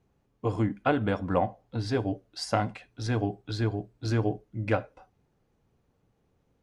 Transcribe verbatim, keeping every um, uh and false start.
Rue Albert Blanc, zéro cinq, zéro zéro zéro Gap